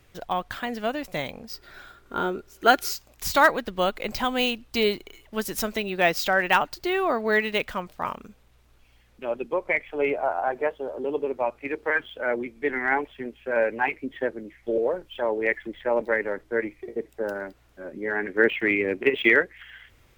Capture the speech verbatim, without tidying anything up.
all kinds of other things. Um, let's start with the book and tell me, did was it something you guys started out to do, or where did it come from? No, the book actually, uh, I guess a, a little bit about Peter Press. Uh, we've been around since uh, nineteen seventy-four, so we actually celebrate our thirty-fifth uh, uh, year anniversary uh, this year.